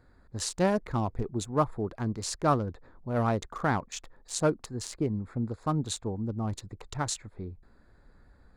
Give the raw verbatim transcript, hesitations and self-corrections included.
The stair carpet was ruffled and discoloured where I had crouched, soaked to the skin from the thunderstorm the night of the catastrophe.